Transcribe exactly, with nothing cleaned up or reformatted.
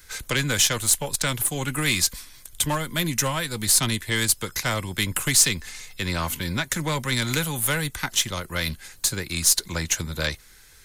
but in those shelter spots down to four degrees. Tomorrow, mainly dry, there'll be sunny periods, but cloud will be increasing in the afternoon. That could well bring a little very patchy light rain to the east later in the day.